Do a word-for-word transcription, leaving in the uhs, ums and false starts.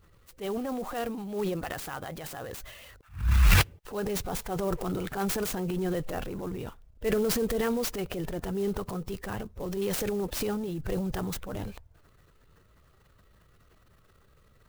de una mujer muy embarazada, ya sabes. Fue devastador cuando el cáncer sanguíneo de Terry volvió. Pero nos enteramos de que el tratamiento con T C A R podría ser una opción y preguntamos por él.